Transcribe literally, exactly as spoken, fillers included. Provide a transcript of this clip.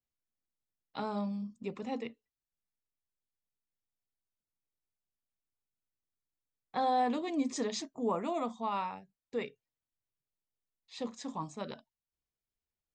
嗯，也不太对。呃，如果你指的是果肉的话，对，是是黄色的。